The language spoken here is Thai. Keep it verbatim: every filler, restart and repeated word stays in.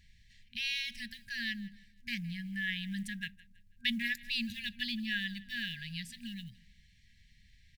เอ๊ะเธอต้องการแต่งยังไงมันจะแบบเป็นแดรกควีนเขารับปริญญาหรือเปล่าอะไรเงี้ยซึ่งเราเราบอก